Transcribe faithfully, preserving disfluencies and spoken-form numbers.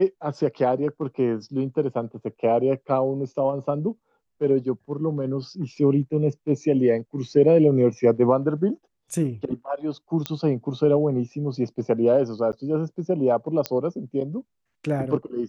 eh, hacia qué área, porque es lo interesante, hacia qué área cada uno está avanzando, pero yo por lo menos hice ahorita una especialidad en Coursera de la Universidad de Vanderbilt, Sí, que hay varios cursos ahí en Coursera buenísimos y especialidades, o sea, esto ya es especialidad por las horas, entiendo, y claro. porque le